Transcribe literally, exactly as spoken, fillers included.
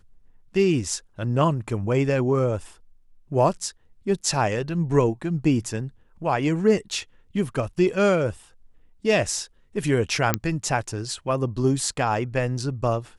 These, and none can weigh their worth. What? You're tired and broke and beaten? Why, you're rich. You've got the earth. Yes, if you're a tramp in tatters while the blue sky bends above,